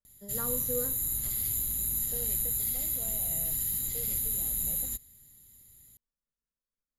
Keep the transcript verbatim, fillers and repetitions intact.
Lâu chưa? Tôi thì tôi cũng mới qua à, tôi thì bây giờ để tất